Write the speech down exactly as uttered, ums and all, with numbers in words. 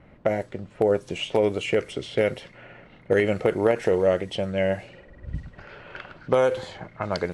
back and forth to slow the ship's ascent, or even put retro rockets in there. But I'm not going to